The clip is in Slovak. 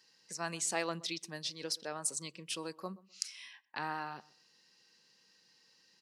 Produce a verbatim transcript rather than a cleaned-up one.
takzvaný silent treatment, že nerozprávam sa s nejakým človekom. A